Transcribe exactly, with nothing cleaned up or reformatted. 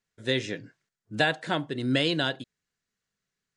vision. That company may not